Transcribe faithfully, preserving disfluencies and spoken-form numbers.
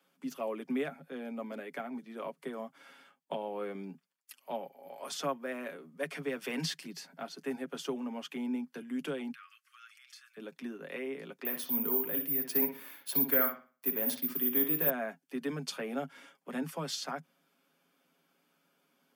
bidrage lidt mere, øh, når man er i gang med de der opgaver. Og, øhm, og, og så, hvad, hvad kan være vanskeligt? Altså, den her person er måske en, der lytter en, der afbryder hele tiden, eller glider af, eller glas som en ål, alle de her ting, som gør det vanskeligt. For det er det, der, det, er det man træner. Hvordan får jeg sagt